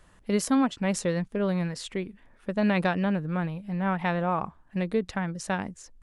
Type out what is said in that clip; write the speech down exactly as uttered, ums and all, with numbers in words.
It is so much nicer than fiddling in the street, for then I got none of the money, and now I have it all, and a good time besides.